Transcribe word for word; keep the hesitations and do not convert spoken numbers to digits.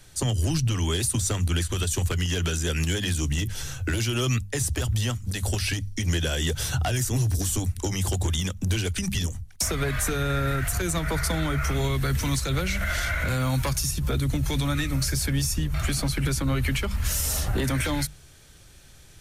en Rouge de l'Ouest au sein de l'exploitation familiale basée à Nueil-les-Aubiers. Le jeune homme espère bien décrocher une médaille. Alexandre Brousseau au micro-colline de Jacqueline Pinon. Ça va être euh, très important pour, bah, pour notre élevage. Euh, on participe à deux concours dans l'année, donc c'est celui-ci plus ensuite la salmoriculture. Et donc là on